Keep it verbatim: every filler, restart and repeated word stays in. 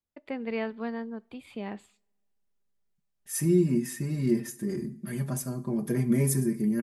Tendrías buenas noticias. Sí, sí, este, había pasado como tres meses de que mi